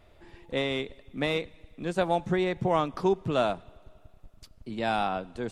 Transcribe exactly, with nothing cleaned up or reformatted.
Et, mais nous avons prié pour un couple il y a deux